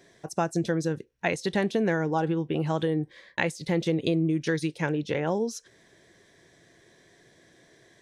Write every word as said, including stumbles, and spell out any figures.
Hotspots in terms of ICE detention. There are a lot of people being held in ICE detention in New Jersey County jails.